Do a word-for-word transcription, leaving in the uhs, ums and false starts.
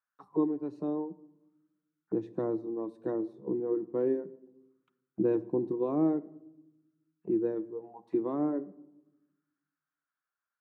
a regulamentação, neste caso, no nosso caso, a União Europeia, deve controlar e deve motivar